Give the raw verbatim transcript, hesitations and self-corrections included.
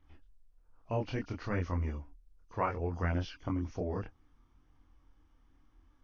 "I'll take the tray from you," cried Old Grannis, coming forward.